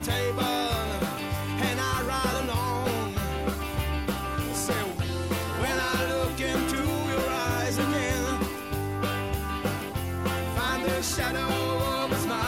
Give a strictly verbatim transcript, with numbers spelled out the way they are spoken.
table and I ride along. So when I look into your eyes again, find the shadow of a smile.